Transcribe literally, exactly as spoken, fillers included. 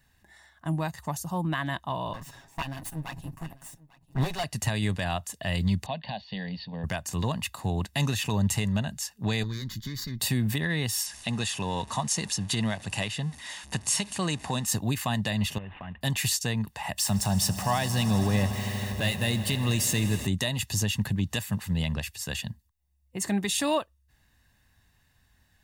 and work across a whole manner of finance and banking products. We'd like to tell you about a new podcast series we're about to launch called English Law in ten minutes, where we introduce you to various English law concepts of general application, particularly points that we find Danish lawyers find interesting, perhaps sometimes surprising, or where they, they generally see that the Danish position could be different from the English position. It's going to be short,